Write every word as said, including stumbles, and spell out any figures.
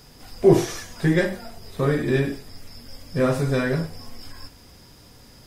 push, ठीक है, sorry ये यहां से जाएगा,